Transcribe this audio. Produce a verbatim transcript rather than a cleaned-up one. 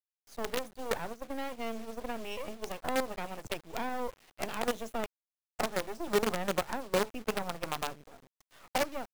So this dude, I was looking at him, he was looking at me, and he was like, oh, like, I want to take you out. And I was just like, okay, this is really random, but I low-key think I want to get my body done. Oh, yeah,